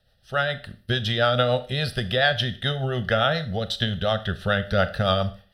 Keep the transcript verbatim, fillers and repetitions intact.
Frank Vigiano is the gadget guru guy. What's new, D R Frank dot com.